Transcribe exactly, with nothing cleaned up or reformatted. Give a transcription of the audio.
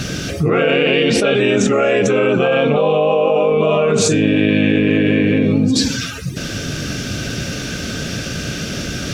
Grace that is greater than all our sins.